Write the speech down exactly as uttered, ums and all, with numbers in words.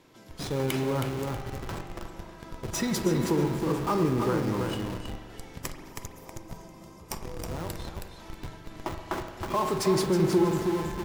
So, uh, a teaspoonful of onion granules, half a teaspoonful of